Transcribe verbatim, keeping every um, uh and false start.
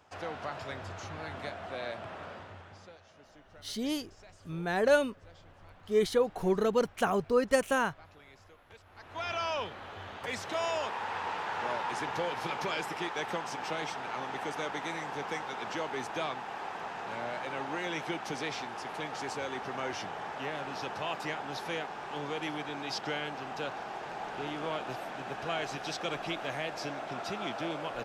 Still battling to try and get their search for supremacy. She madam, Keshav खोडरबर चावतोय त्याचा. He scored. Well, it's important for the players to keep their concentration, Alan, because they're beginning to think that the job is done. Uh, in a really good position to clinch this early promotion. Yeah, there's a party atmosphere already within this ground, and uh, yeah, you're right. The, the, the players have just got to keep their heads and continue doing what they're